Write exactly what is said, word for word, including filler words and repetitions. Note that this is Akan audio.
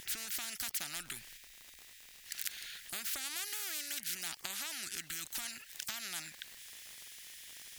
Funfan kata no do. Mframa no inu jina ohamu eduekwan anan.